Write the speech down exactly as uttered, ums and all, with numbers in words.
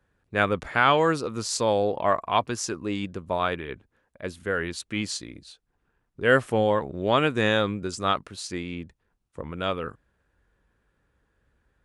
Now, the powers of the soul are oppositely divided as various species. Therefore, one of them does not proceed from another.